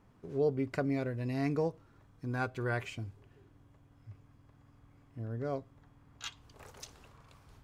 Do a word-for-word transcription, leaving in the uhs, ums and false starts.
will be coming out at an angle in that direction. Here we go.